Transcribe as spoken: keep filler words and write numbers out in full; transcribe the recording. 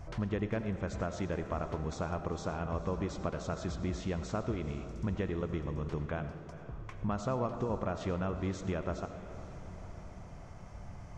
menjadikan investasi dari para pengusaha perusahaan otobis pada sasis bis yang satu ini menjadi lebih menguntungkan. Masa waktu operasional bis di atas